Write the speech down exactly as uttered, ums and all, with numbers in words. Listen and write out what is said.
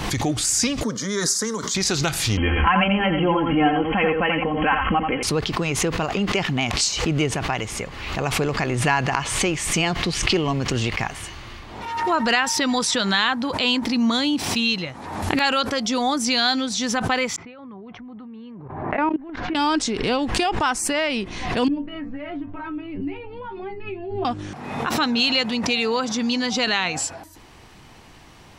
ficou cinco dias sem notícias da filha. A menina de onze anos saiu para encontrar uma pessoa que conheceu pela internet e desapareceu. Ela foi localizada a seiscentos quilômetros de casa. O abraço emocionado é entre mãe e filha. A garota de onze anos desapareceu no último domingo. É angustiante. Eu, o que eu passei, eu não desejo para nenhuma mãe nenhuma. A família é do interior de Minas Gerais.